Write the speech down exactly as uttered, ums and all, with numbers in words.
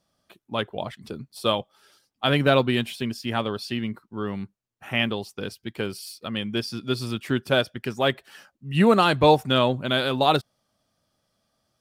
like Washington. So I think that'll be interesting to see how the receiving room handles this, because I mean, this is, this is a true test, because like you and I both know, and a, a lot of